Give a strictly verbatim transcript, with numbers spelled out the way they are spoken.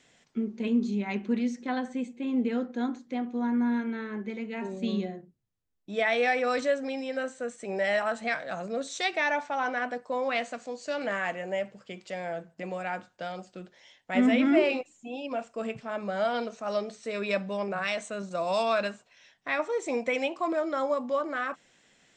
Entendi. Aí por isso que ela se estendeu tanto tempo lá na, na Sim. delegacia. E aí, aí hoje as meninas, assim, né? Elas, rea- elas não chegaram a falar nada com essa funcionária, né? Porque tinha demorado tanto, tudo. Mas aí veio Uhum. em cima, ficou reclamando, falando se eu ia abonar essas horas. Aí eu falei assim, não tem nem como eu não abonar.